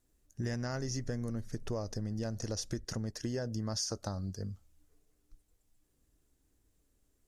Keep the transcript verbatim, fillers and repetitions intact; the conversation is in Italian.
Le analisi vengono effettuate mediante la spettrometria di massa tandem.